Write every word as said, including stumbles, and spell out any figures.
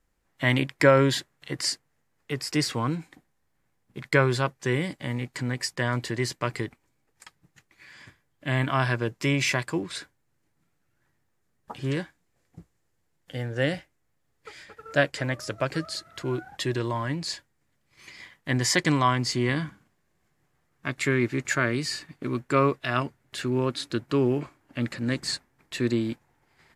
and it goes, it's it's this one, it goes up there and it connects down to this bucket. And I have a D shackles here and there that connects the buckets to to the lines, and the second lines here, actually if you trace, it will go out towards the door and connects to the